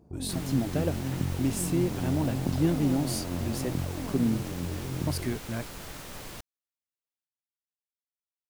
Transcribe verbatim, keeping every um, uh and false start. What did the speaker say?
sentimentale, mais c'est vraiment la bienveillance de cette communauté. Je pense que la